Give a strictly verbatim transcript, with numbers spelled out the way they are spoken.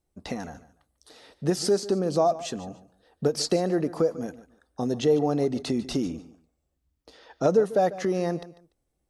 antenna. This system is optional, but standard equipment on the J one eighty-two T. Other factory antennas